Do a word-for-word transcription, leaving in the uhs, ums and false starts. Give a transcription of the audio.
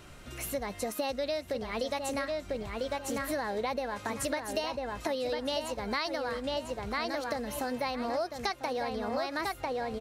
クスが女性グループにありがちな実は裏ではバチバチでというイメージがないのはこの人の存在も大きかったように思えます。